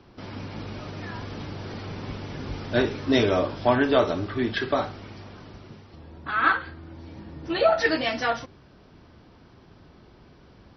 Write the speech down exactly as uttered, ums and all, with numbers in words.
哎，那个皇上叫咱们出去吃饭。啊？怎么又这个点叫出？